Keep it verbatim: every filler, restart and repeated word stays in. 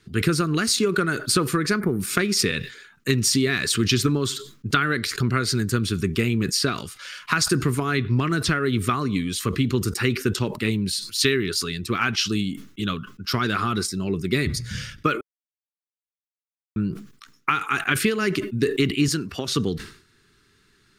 Because unless you're going to... So, for example, Face It in C S, which is the most direct comparison in terms of the game itself, has to provide monetary values for people to take the top games seriously and to actually, you know, try their hardest in all of the games. But um, I, I feel like th- it isn't possible